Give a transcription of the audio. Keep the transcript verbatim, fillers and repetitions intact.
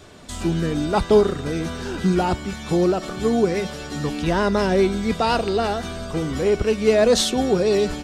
Su nella torre la piccola prue lo chiama e gli parla con le preghiere sue.